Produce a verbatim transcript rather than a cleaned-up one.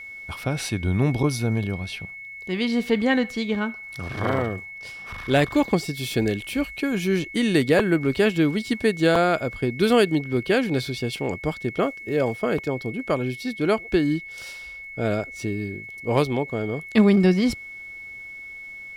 Face et de nombreuses améliorations. T'as vu, j'ai fait bien le tigre. Hein ah. La Cour constitutionnelle turque juge illégal le blocage de Wikipédia. Après deux ans et demi de blocage, une association a porté plainte et a enfin été entendue par la justice de leur pays. Voilà, c'est heureusement quand même. Hein. Et Windows dix